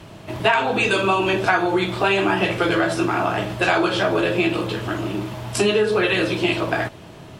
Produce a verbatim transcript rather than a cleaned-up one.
That will be the moment that I will replay in my head for the rest of my life, that I wish I would have handled differently. And it is what it is. We can't go back.